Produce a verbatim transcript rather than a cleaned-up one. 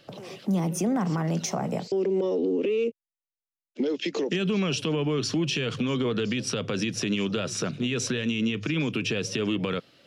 Ни один нормальный человек. Я думаю, что в обоих случаях многого добиться оппозиции не удастся. Если они не примут участие в выборах,